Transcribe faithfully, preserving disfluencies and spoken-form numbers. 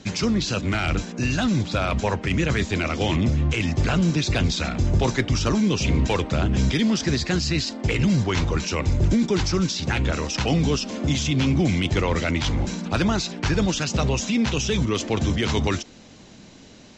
Jones Aznar lanza por primera vez en Aragón el Plan Descansa. Porque tu salud nos importa, queremos que descanses en un buen colchón. Un colchón sin ácaros, hongos y sin ningún microorganismo. Además, te damos hasta doscientos euros por tu viejo colchón.